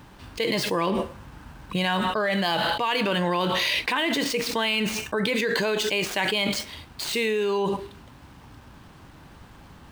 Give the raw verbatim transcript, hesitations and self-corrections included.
fitness world, you know, or in the bodybuilding world, kind of just explains or gives your coach a second to